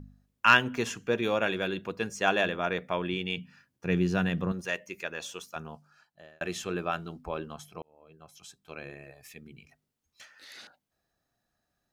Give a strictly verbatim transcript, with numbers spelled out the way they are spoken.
anche superiore a livello di potenziale alle varie Paolini, Trevisan e Bronzetti, che adesso stanno eh, risollevando un po' il nostro, il nostro settore femminile.